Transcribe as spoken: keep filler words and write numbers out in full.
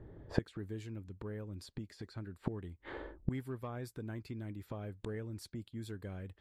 Sixth revision of the Braille and Speak six hundred forty. We've revised the nineteen ninety-five Braille and Speak User Guide